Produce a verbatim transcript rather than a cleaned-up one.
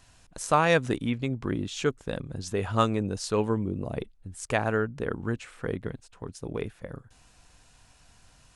A sigh of the evening breeze shook them as they hung in the silver moonlight and scattered their rich fragrance towards the wayfarer.